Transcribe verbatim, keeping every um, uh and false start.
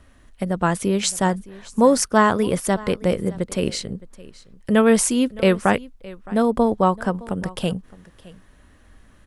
And the Basir son most gladly accepted the invitation, and received a right noble welcome from the king.